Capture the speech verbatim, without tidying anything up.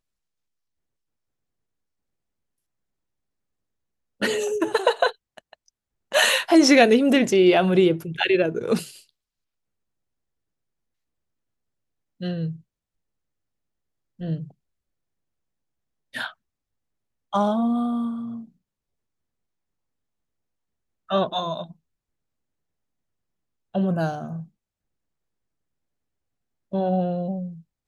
한 시간은 힘들지, 아무리 예쁜 딸이라도. 음, 음. 아, 어, 어, 어. 어머나. 어,